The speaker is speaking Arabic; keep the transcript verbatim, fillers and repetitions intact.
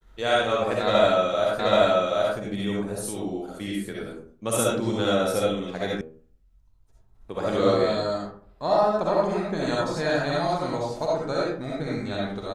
يعني انا بحب اخر اختم اليوم بحسه خفيف كده، مثلا تونه سلمون الحاجات دي تبقى حلوه قوي يعني. اه انت برضه ممكن يعني، بص هي هي معظم وصفات الدايت ممكن يعني بتبقى